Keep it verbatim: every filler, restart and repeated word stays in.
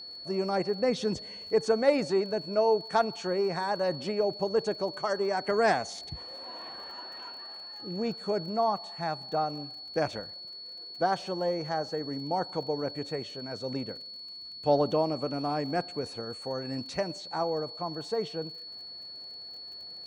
the United Nations. It's amazing that no country had a geopolitical cardiac arrest. We could not have done better. Bachelet has a remarkable reputation as a leader. Paula Donovan and I met with her for an intense hour of conversation